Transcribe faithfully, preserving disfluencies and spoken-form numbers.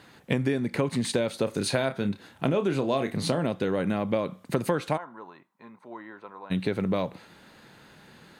and then the coaching staff stuff that's happened. I know there's a lot of concern out there right now about, for the first time really in four years under Lane Kiffin, about